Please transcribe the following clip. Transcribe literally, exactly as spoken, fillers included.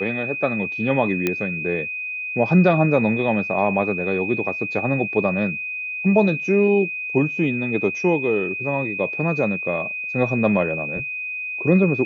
여행을 했다는 걸 기념하기 위해서인데 뭐 한 장 한 장 넘겨가면서 아 맞아 내가 여기도 갔었지 하는 것보다는 한 번에 쭉 볼 수 있는 게 더 추억을 회상하기가 편하지 않을까 생각한단 말이야 나는. 그런 점에서